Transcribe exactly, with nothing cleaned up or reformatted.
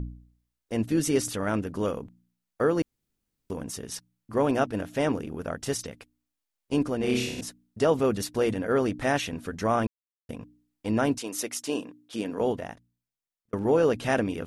Enthusiasts around the globe. Early influences. Growing up in a family with artistic inclinations, Delvaux displayed an early passion for drawing. In nineteen sixteen, he enrolled at the Royal Academy of